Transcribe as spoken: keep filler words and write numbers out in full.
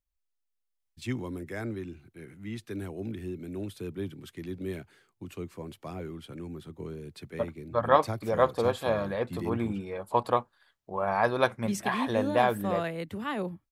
hvor man gerne vil øh, vise den her rummelighed, men nogle steder blev det måske lidt mere udtryk for en spareøvelse, og nu er man så gået tilbage igen. جربت tak for, جربت يا tak باشا for لعبت dit input. فولي فترة وعايز اقول لك Vi من skal lige احلى videre, اللعب اللي for øh, du har jo